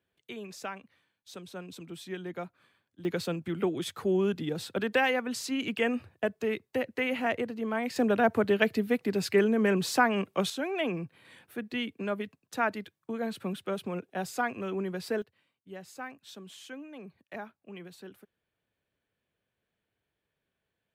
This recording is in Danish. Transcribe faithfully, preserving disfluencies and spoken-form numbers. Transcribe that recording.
en sang, som, sådan, som du siger, ligger, ligger sådan biologisk kodet i os. Og det er der, jeg vil sige igen, at det, det, det her er et af de mange eksempler, der er på, at det er rigtig vigtigt at skelne mellem sangen og syngningen. Fordi når vi tager dit udgangspunktspørgsmål, er sang noget universelt? Ja, sang som syngning er universelt.